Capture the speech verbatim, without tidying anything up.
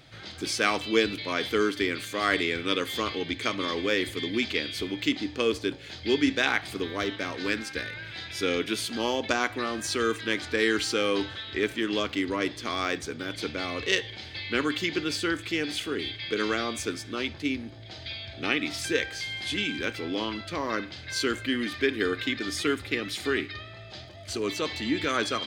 the south winds by Thursday and Friday, and another front will be coming our way for the weekend. So we'll keep you posted. We'll be back for the Wipeout Wednesday. So just small background surf next day or so, if you're lucky, right tides, and that's about it. Remember keeping the surf cams free. Been around since nineteen ninety-six. Gee, that's a long time. Surf Guru's been here. We're keeping the surf cams free. So it's up to you guys out